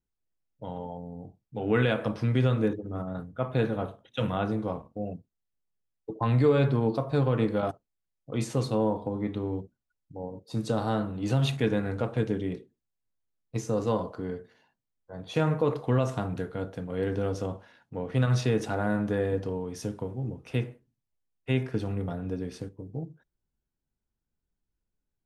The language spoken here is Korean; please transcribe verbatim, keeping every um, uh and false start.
어, 뭐 원래 약간 붐비던 데지만 카페가 좀 많아진 것 같고, 또 광교에도 카페 거리가 있어서 거기도 뭐 진짜 한 이, 삼십 개 되는 카페들이 있어서 그 약간 취향껏 골라서 가면 될 것 같아. 뭐 예를 들어서 뭐 휘낭시에 잘하는 데도 있을 거고, 뭐 케이크, 케이크 종류 많은 데도 있을 거고,